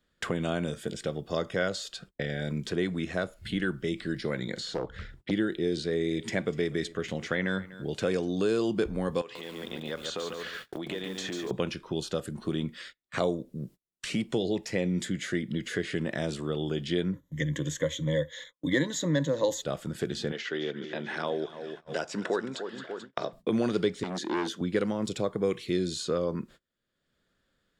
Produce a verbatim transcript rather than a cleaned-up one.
twenty-nine of the Fitness Devil podcast, and today we have Peter Baker joining us. So Peter is a Tampa Bay-based personal trainer. We'll tell you a little bit more about him in the episode. We get into a bunch of cool stuff, including how people tend to treat nutrition as religion. We get into a discussion there. We get into some mental health stuff in the fitness industry and, and how that's important. Uh, and one of the big things is we get him on to talk about his um,